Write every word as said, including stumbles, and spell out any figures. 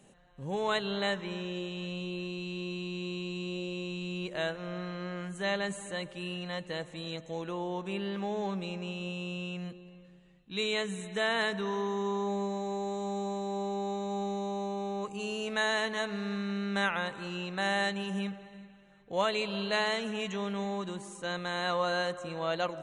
هو الذي أنزل السكينة في قلوب المؤمنين ليزدادوا إيمانا مع إيمانهم ولله جنود السماوات والأرض